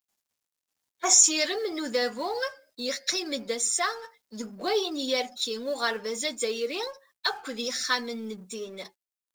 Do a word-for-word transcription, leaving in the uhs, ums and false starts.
Asirem n udabu yeqqim-d ass-a deg wayen yerki uɣerbaz azzayri akked yixxamen n ddin.